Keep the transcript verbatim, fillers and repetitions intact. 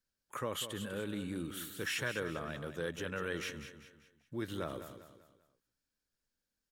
crossed in early youth the shadow line of their generation with love.